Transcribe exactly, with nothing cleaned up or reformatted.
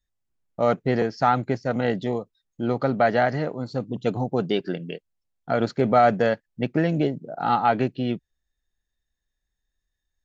और फिर शाम के समय जो लोकल बाजार है उन सब जगहों को देख लेंगे। और उसके बाद निकलेंगे आ, आगे की